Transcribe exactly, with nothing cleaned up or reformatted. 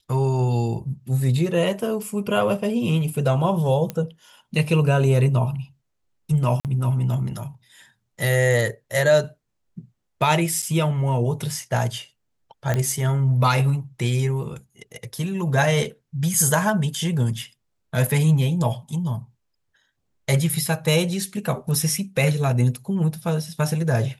O, o Via Direta, eu fui pra U F R N, fui dar uma volta, e aquele lugar ali era enorme. Enorme, enorme, enorme, enorme. É, era, parecia uma outra cidade. Parecia um bairro inteiro. Aquele lugar é bizarramente gigante. A U F R N é enorme, enorme. É difícil até de explicar, porque você se perde lá dentro com muita fa- facilidade.